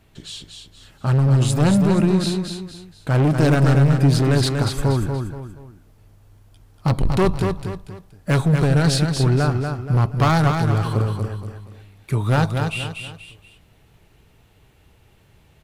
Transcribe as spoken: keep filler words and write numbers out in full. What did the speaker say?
Αν όμως δεν μπορείς, καλύτερα να μην τις λες καθόλου. Από τότε έχουν περάσει πολλά, μα πάρα πολλά χρόνια. Και ο γάτος